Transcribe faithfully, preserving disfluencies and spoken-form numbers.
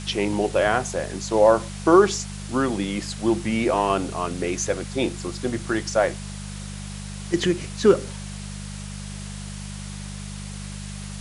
chain multi-asset. And so our first release will be on, on May seventeenth. So it's going to be pretty exciting. It's so